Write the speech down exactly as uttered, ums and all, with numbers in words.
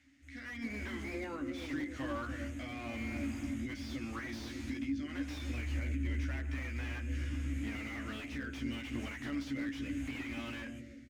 Kind of more of a street car um, with some race goodies on it. Like I could do a track day in that. You know, not really care too much, but when it comes to actually beating on it,